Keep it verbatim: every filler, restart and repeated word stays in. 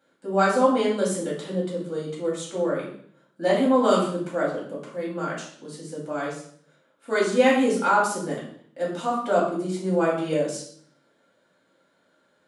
The wise old man listened attentively to her story. Let him alone for the present, but pray much, was his advice, for as yet he is obstinate and puffed up with these new ideas.